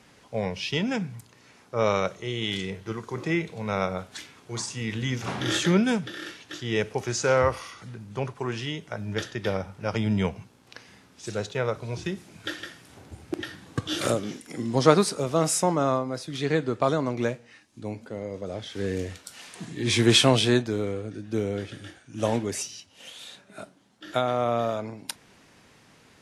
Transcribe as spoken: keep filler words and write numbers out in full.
en Chine. Euh, et de l'autre côté, on a aussi Liv Yusun, qui est professeur d'anthropologie à l'Université de la, la Réunion. Sébastien va commencer. Euh, bonjour à tous. Vincent m'a suggéré de parler en anglais. Donc euh, voilà, je vais, je vais changer de, de, de langue aussi. Uh,